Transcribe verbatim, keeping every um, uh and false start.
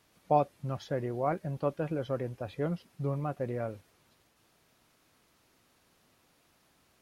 Pot no ser igual en totes les orientacions d'un material.